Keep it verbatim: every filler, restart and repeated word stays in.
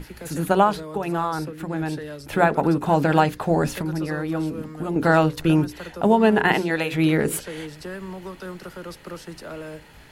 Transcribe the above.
So there's a lot going on for women throughout what we would call their life course, from when you're a young, young girl to being a woman and in your later years.